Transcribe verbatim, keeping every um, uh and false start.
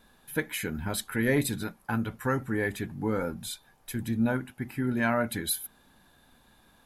Fiction has created and appropriated words to denote peculiarities.